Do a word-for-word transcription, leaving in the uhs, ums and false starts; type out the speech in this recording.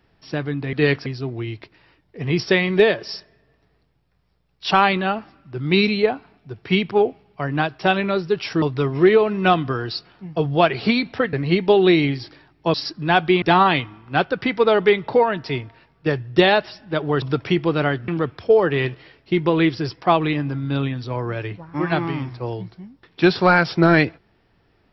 seven days a week. And he's saying this: China, the media, the people are not telling us the truth, the real numbers of what he and he believes of not being dying, not the people that are being quarantined, the deaths that were the people that are being reported. He believes is probably in the millions already. Wow. We're not being told. Mm-hmm. Just last night,